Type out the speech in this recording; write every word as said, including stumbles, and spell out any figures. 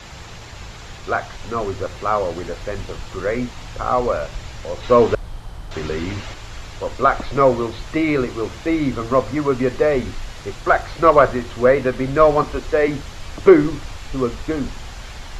Black snow is a flower with a sense of great power, or so they believe. But black snow will steal, it will thieve and rob you of your day. If black snow has its way, there'd be no one to say boo to a goose.